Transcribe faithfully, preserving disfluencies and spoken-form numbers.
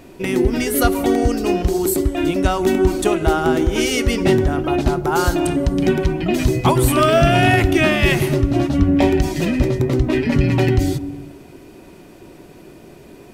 Unisafuna umbuso ingawuthola yibi nendaba nabantu awuzweke